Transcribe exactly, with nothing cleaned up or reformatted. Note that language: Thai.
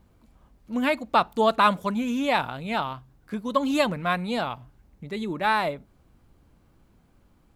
มึงให้กูปรับตัวตามคนเหี้ยๆอย่างเงี้ยเหรอคือกูต้องเหี้ยเหมือนมันเงี้ยเหรอถึงจะอยู่ได้